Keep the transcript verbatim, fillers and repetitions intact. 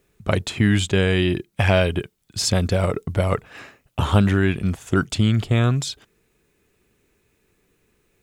by Tuesday had sent out about one hundred thirteen cans.